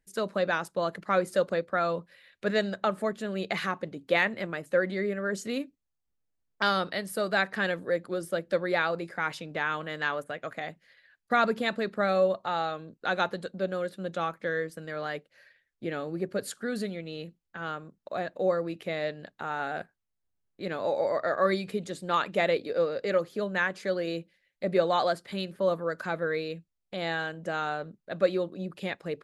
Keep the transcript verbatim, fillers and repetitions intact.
still play basketball. I could probably still play pro. But then unfortunately it happened again in my third year university. Um, and so that kind of like, was like the reality crashing down. And I was like, okay, probably can't play pro. Um, I got the the notice from the doctors and they're like, you know, we could put screws in your knee, um, or, or we can, uh, you know, or, or, or you could just not get it. It'll, it'll heal naturally. It'd be a lot less painful of a recovery. And, um, but you'll, you can't play